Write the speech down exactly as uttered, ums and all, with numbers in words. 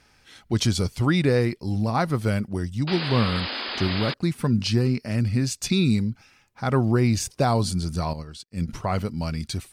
which is a three-day live event where you will learn directly from Jay and his team how to raise thousands of dollars in private money to